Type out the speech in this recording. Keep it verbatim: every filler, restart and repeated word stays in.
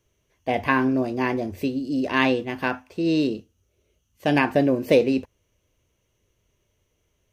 แต่ทางหน่วยงานอย่าง ซี อี ไอ นะครับที่สนับสนุนเสรี